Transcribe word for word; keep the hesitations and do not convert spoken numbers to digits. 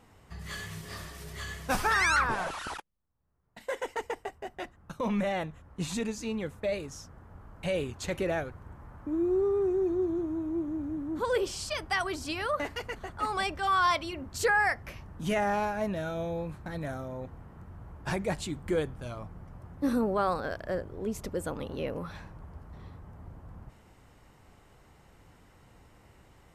Oh man, you should have seen your face. Hey, check it out. Ooh. Holy shit, that was you? Oh my god, you jerk! Yeah, I know, I know. I got you good, though. Oh, well, uh, at least it was only you.